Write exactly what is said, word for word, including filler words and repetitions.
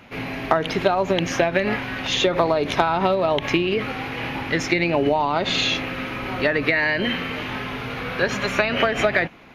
Our two thousand seven Chevrolet Tahoe L T is getting a wash yet again. This is the same place like I